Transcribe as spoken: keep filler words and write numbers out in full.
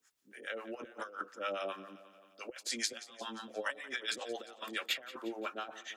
it wouldn't hurt. Um, the Westies album or any of his old albums, you know, Caribou and whatnot,